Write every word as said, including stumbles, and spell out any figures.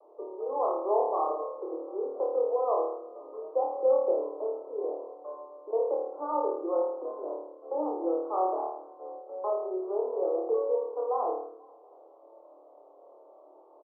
You are role models to the youth of the world. Step open and see it. Make us proud of your achievements and your conduct, as we bring the Olympic Games to life.